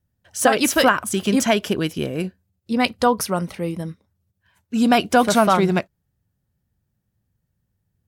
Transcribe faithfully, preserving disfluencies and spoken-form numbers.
So like it's put, flat, so you can you, take it with you. You make dogs run through them. You make dogs run fun. through them.